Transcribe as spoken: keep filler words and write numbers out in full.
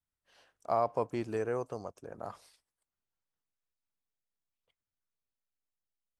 आप अभी ले रहे हो तो मत लेना।